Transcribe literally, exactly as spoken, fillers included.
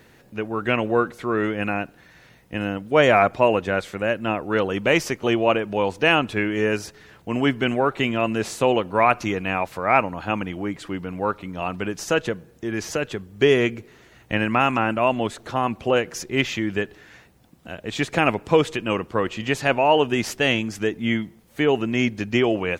that we're going to work through, and I, in a way I apologize for that, not really. Basically what it boils down to is when we've been working on this Sola Gratia now for I don't know how many weeks we've been working on, but it's such a it is such a big and in my mind almost complex issue that uh, it's just kind of a post-it note approach. You just have all of these things that you feel the need to deal with.